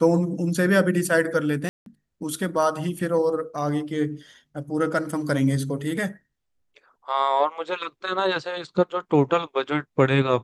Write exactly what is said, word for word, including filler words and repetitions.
तो उन उनसे भी अभी डिसाइड कर लेते हैं, उसके बाद ही फिर और आगे के पूरा कंफर्म करेंगे इसको, ठीक है। हाँ, और मुझे लगता है ना, जैसे इसका जो टोटल बजट पड़ेगा